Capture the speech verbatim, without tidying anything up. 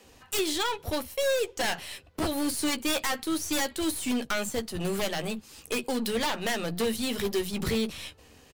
Et j'en profite pour vous souhaiter à tous et à tous une, en cette nouvelle année et au-delà même de vivre et de vibrer